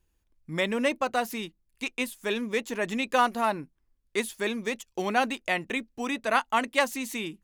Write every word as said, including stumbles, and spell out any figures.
ਮੈਨੂੰ ਨਹੀਂ ਪਤਾ ਸੀ ਕਿ ਇਸ ਫ਼ਿਲਮ ਵਿੱਚ ਰਜਨੀਕਾਂਤ ਹਨ। ਇਸ ਫ਼ਿਲਮ ਵਿੱਚ ਉਨ੍ਹਾਂ ਦੀ ਐਂਟਰੀ ਪੂਰੀ ਤਰ੍ਹਾਂ ਅਣਕਿਆਸੀ ਸੀ।